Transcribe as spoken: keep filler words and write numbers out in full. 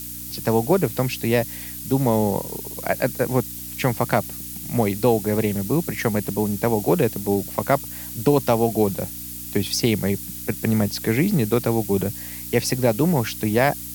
того года в том, что я думал... Это, вот в чем факап мой долгое время был, причем это был не того года, это был факап до того года. То есть всей моей предпринимательской жизни до того года. Я всегда думал, что я